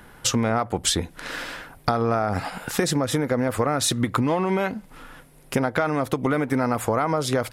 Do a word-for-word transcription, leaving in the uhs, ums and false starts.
με άποψη. Αλλά θέση μας είναι καμιά φορά να συμπυκνώνουμε και να κάνουμε αυτό που λέμε την αναφορά μας για